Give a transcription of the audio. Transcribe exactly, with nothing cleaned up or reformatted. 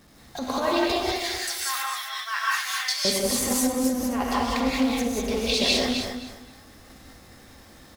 According to the